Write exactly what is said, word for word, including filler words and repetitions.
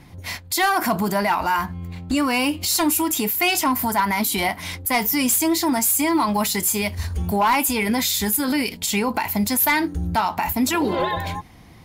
这可不得了了，因为圣书体非常复杂难学，在最兴盛的新王国时期，古埃及人的识字率只有百分之三到百分之五。